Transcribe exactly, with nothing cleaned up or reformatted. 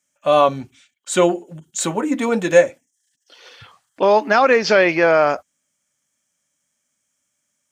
Um, so so what are you doing today? Well, nowadays I uh,